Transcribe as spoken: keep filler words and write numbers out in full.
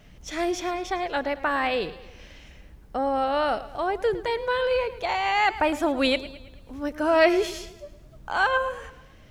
ใช่ใช่ใช่เราได้ไปเออโอ้ยตื่นเต้นมากเลยอะแกไปสวิตโอ้ my gosh อ่ะ